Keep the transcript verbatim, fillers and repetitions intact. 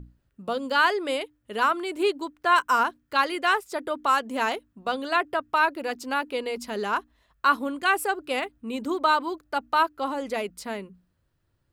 बंगालमे रामनिधि गुप्ता आ कालिदास चट्टोपाध्याय बंगला टप्पाक रचना कयने छलाह आ हुनकासभकेँ निधु बाबूक तप्पा कहल जाइत छनि।